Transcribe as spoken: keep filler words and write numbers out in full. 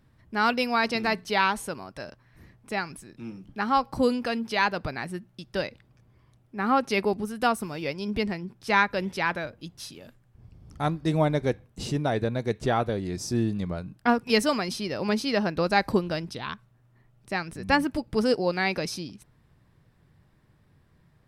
然后另外一间再加什么的、嗯、这样子、嗯、然后坤跟加的本来是一对，然后结果不知道什么原因变成加跟加的一起了啊。另外那个新来的那个加的也是你们啊，也是我们系的，我们系的很多在坤跟加这样子、嗯、但是 不, 不是我那一个系。